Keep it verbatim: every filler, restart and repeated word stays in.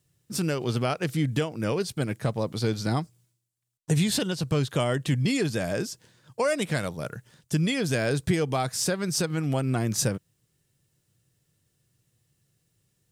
This note was about, if you don't know, it's been a couple episodes now. If you send us a postcard to Neozaz, or any kind of letter, to Neozaz, P O Box seven seven one nine seven.